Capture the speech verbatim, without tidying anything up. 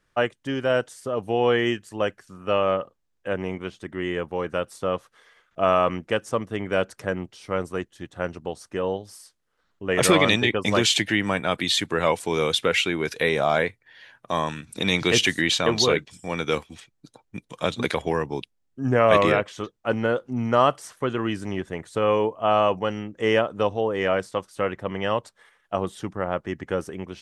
like do that, avoid like the an English degree, avoid that stuff. Um, get something that can translate to tangible skills I later feel like an on Eng- because like English degree might not be super helpful though, especially with A I. Um, an English it's degree it sounds like would. one of the uh, like a horrible No, idea. actually, uh, n not for the reason you think. So, uh, when A I, the whole A I stuff started coming out, I was super happy because English